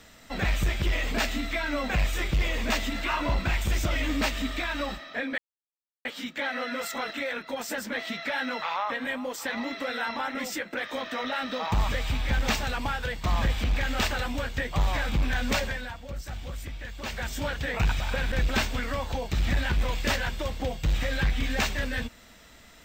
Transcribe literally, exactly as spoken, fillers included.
Mexican, mexicano, Mexican, mexicano, Mexican. Soy un mexicano, el mexicano no es cualquier cosa, es mexicano. uh-huh. Tenemos el mundo en la mano y siempre controlando. uh-huh. Mexicano hasta la madre, uh-huh. mexicano hasta la muerte. uh-huh. Cargo una nueve en la bolsa por si te toca suerte. Verde, blanco y rojo, en la frontera topo. El águila en el